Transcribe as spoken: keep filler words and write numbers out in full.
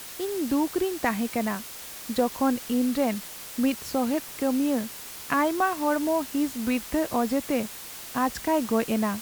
ᱤᱧ ᱫᱩᱠ ᱨᱤᱧ ᱛᱟᱦᱮᱸ ᱠᱟᱱᱟ ᱡᱚᱠᱷᱚᱱ ᱤᱧᱨᱮᱱ ᱢᱤᱫ ᱥᱚᱦᱮᱫ ᱠᱟᱹᱢᱤᱭᱟᱹ ᱟᱭᱢᱟ ᱦᱚᱲᱢᱚ ᱦᱤᱸᱥ ᱵᱤᱨᱛᱷᱟᱹ ᱚᱡᱮᱛᱮ ᱟᱪᱠᱟᱭ ᱜᱚᱡ ᱮᱱᱟ ᱾